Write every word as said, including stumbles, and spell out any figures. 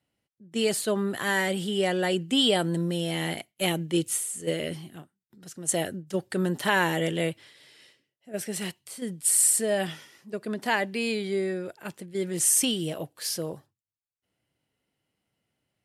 det som är hela idén med Edits, eh, ja, vad ska man säga, dokumentär eller vad ska jag säga, tidsdokumentär, eh, det är ju att vi vill se också